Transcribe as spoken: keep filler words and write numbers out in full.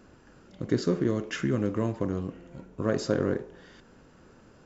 okay so for your tree on the ground for the right side right